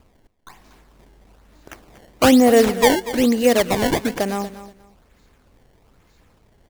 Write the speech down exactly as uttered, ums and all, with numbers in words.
эн эр эс дэ, премьера, домашний канал.